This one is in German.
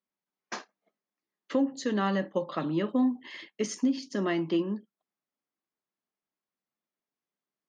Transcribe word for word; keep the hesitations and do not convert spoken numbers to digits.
Funktionale Programmierung ist nicht so mein Ding.